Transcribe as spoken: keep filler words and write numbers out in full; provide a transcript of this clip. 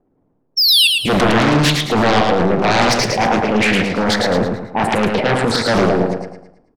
The deranged developer revised its application source code after a careful study of it.